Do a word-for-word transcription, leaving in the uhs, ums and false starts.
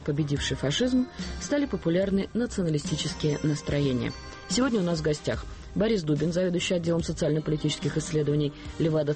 победивший фашизм, стали популярны националистические настроения. Сегодня у нас в гостях Борис Дубин, заведующий отделом социально-политических исследований Левада